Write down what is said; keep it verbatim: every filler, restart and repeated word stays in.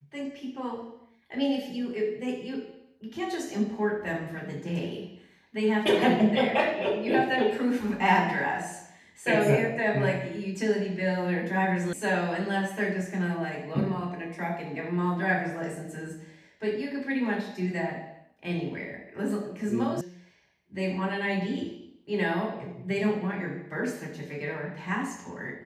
think people, I mean, if you, if they, you, you can't just import them for the day. They have to have their, you have to have proof of address. So exactly. You have to have like a utility bill or driver's license. So unless they're just gonna like load them all up in a truck and give them all driver's licenses, but you could pretty much do that anywhere. Because most, they want an I D, you know, they don't want your birth certificate or a passport.